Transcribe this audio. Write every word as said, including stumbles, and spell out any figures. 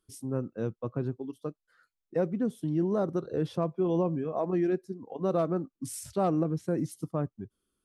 açısından e, bakacak olursak ya biliyorsun yıllardır e, şampiyon olamıyor ama yönetim ona rağmen ısrarla mesela istifa etmiyor.